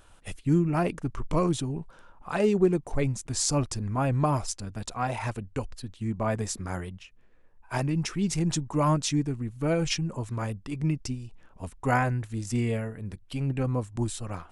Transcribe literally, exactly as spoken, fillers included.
If you like the proposal, I will acquaint the Sultan my master that I have adopted you by this marriage, and entreat him to grant you the reversion of my dignity of Grand Vizier in the kingdom of Bussorah.